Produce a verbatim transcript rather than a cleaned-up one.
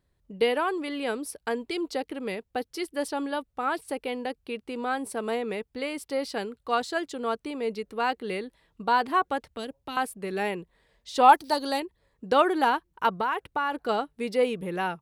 Deron Williams अन्तिम चक्रमे पच्चीस दशमलव पाँच सेकण्डक कीर्तिमान समयमे प्लेस्टेशन कौशल चुनौतीमे जीतबाक लेल बाधा पथ पर पास देलनि, शॉट दागलनि, दौड़लाह आ बाट पार कऽ विजयी भेलाह।